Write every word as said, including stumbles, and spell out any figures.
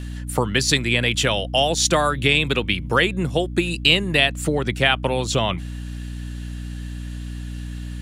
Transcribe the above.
for missing the N H L All-Star Game. It'll be Braden Holtby in net for the Capitals on